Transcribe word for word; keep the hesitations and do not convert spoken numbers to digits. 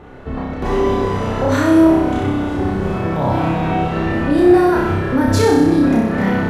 おはよう。みんな街を見に行ったみたい。